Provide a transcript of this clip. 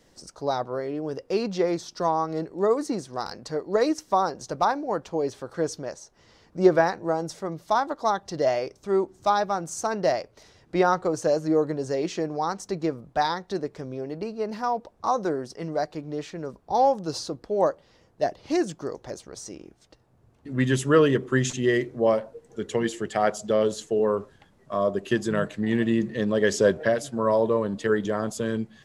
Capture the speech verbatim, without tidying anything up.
This is collaborating with A J Strong and Rosie's Run to raise funds to buy more toys for Christmas. The event runs from five o'clock today through five on Sunday. Bianco says the organization wants to give back to the community and help others in recognition of all of the support that his group has received. We just really appreciate what the Toys for Tots does for uh, the kids in our community. And like I said, Pat Smeraldo and Terry Johnson